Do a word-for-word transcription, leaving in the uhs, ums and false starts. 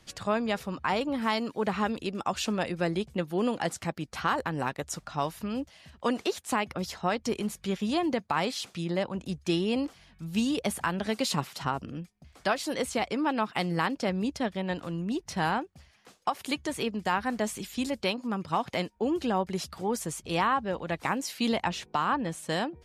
Ich träume ja vom Eigenheim oder haben eben auch schon mal überlegt, eine Wohnung als Kapitalanlage zu kaufen. Und ich zeige euch heute inspirierende Beispiele und Ideen, wie es andere geschafft haben. Deutschland ist ja immer noch ein Land der Mieterinnen und Mieter. Oft liegt es eben daran, dass viele denken, man braucht ein unglaublich großes Erbe oder ganz viele Ersparnisse.